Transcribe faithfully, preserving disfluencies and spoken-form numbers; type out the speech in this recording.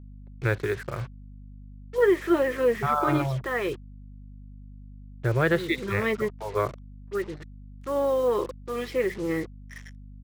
のやつですか？そうですそうですそうです。そこに行きたい。やばいらしいですね。名前で覚えてた。そう、そうらしいですね。